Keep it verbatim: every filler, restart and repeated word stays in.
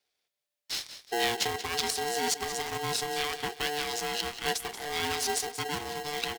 Niečo, prečo som získal za robou som nejaké peniaze, že fest a ja som sa zabral do nejaké